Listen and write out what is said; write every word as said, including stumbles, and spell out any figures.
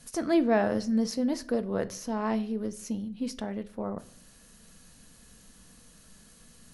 Instantly rose, and as soon as Goodwood saw he was seen, he started forward.